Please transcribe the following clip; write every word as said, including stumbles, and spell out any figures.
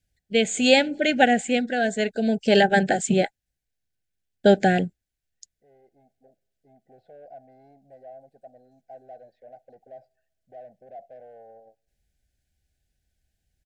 de siempre y para siempre va a ser como que la fantasía total. Eh, inclu- incluso a mí me llama mucho también la la atención las películas de aventura, pero